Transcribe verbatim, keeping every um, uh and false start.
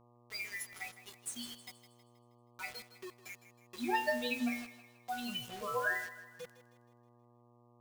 You had the meeting like twenty-four?